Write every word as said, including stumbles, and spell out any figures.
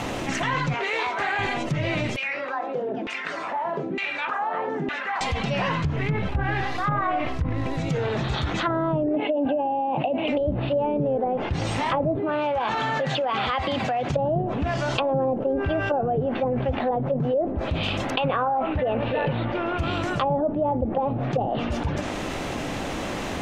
Collective Youth and all its dancers. I hope you have the best day.